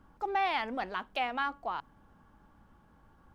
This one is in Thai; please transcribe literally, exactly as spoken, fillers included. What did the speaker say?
ก็แม่เหมือนรักแกมากกว่า